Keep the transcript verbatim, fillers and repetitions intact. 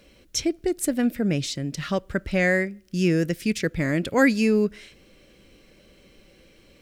tidbits of information to help prepare you, the future parent, or you